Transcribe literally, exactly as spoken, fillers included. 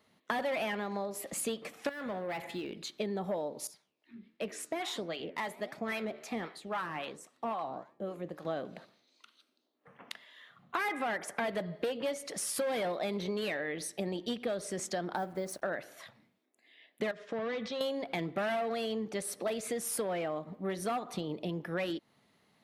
Other animals seek thermal refuge in the holes, especially as the climate temps rise all over the globe. Aardvarks are the biggest soil engineers in the ecosystem of this earth. Their foraging and burrowing displaces soil, resulting in great